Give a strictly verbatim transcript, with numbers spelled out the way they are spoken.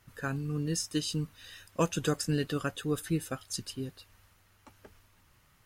kanonistischen orthodoxen Literatur vielfach zitiert.